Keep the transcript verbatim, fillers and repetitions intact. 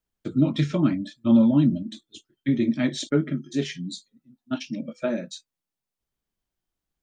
have not defined non-alignment as precluding outspoken positions in international affairs.